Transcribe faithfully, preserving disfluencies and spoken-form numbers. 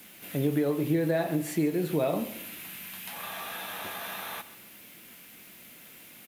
And you'll be able to hear that and see it as well.